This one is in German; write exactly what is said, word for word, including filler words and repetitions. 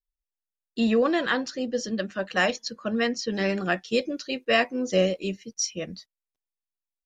Ionenantriebe sind im Vergleich zu konventionellen Raketentriebwerken sehr effizient.